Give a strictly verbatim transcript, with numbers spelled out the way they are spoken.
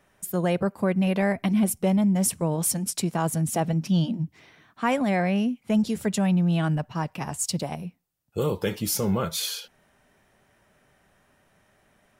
the labor coordinator and has been in this role since two thousand seventeen. Hi, Larry. Thank you for joining me on the podcast today. Oh, thank you so much.